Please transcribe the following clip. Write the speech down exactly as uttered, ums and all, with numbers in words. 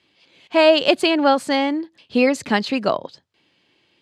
Hey, it's Ann Wilson. Here's Country Gold.